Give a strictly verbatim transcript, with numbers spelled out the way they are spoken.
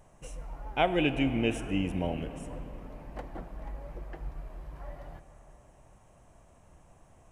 I really do miss these moments.